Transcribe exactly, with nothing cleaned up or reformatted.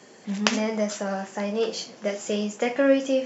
and then there's a signage that says decorative